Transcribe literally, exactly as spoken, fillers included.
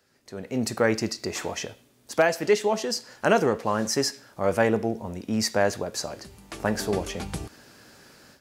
to an integrated dishwasher. Spares for dishwashers and other appliances are available on the eSpares website. Thanks for watching.